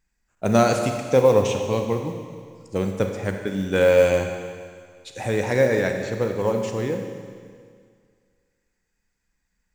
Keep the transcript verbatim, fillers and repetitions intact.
انا في كتاب ارشحه لك برضو، لو انت بتحب ال هي حاجه يعني شبه الجرائم شويه.